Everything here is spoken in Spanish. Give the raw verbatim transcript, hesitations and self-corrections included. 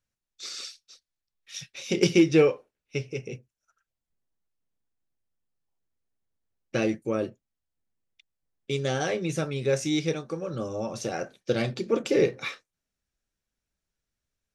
Y yo, jejeje. Tal cual. Y nada, y mis amigas sí dijeron como no, o sea, tranqui porque, ah,